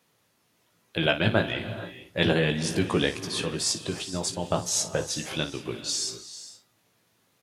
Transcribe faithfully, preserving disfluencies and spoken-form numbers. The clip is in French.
La même année, elle réalise deux collectes sur le site de financement participatif Lindopolis.